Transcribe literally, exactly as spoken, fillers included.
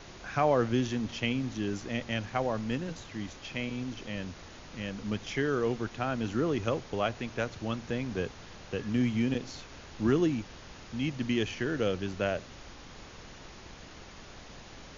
how our vision changes and, and how our ministries change and and mature over time is really helpful. I think that's one thing that that new units really need to be assured of, is that